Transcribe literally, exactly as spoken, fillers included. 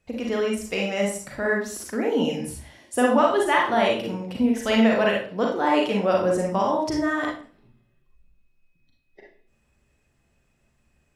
Piccadilly's famous curved screens. So what was that like? And can you explain a bit what it looked like and what was involved in that?